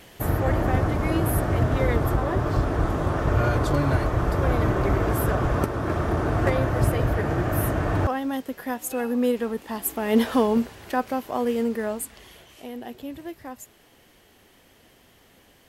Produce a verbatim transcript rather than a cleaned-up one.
forty-five degrees, and here it's how much? Uh, twenty-nine. twenty-nine degrees, so praying for safe roads. So I'm at the craft store. We made it over the past fine home. Dropped off Ollie and the girls, and I came to the craft store.